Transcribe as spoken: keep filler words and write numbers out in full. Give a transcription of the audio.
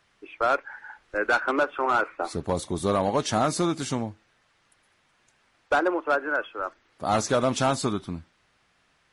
کشور. در خدمت شما هستم. سپاسگزارم. آقا چند سالته شما؟ بله متوجه نشدم. عرض کردم چند سالتونه؟